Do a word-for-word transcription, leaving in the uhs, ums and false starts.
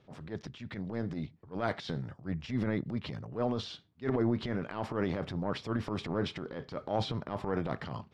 Don't forget that you can win the Relax and Rejuvenate Weekend, a wellness getaway weekend in Alpharetta. You have to March thirty-first to register at uh, awesome alpharetta dot com.